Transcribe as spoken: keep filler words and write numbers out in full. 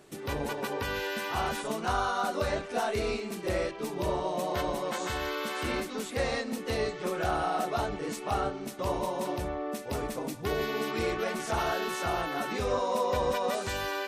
Ha sonado el clarín de tu voz, si tus gentes lloraban de espanto, hoy con júbilo ensalzan a Dios.